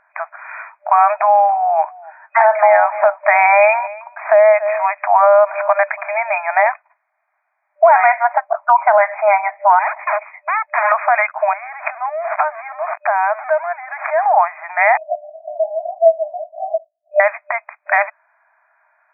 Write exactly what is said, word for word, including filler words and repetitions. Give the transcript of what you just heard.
Quando a criança tem sete, oito anos, quando é pequenininho, né? Ué, mas você contou que ela tinha isso antes? Então, eu falei com ele que não havia notado da maneira que é hoje, né? Deve ter que... Deve